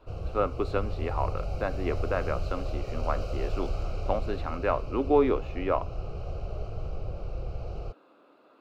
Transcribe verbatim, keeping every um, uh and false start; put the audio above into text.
虽然不升息好了，但是也不代表升息循环结束。同时强调，如果有需要，